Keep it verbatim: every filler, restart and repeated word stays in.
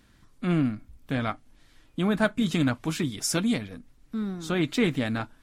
嗯，对了，因为他毕竟呢不是以色列人，嗯，所以这一点呢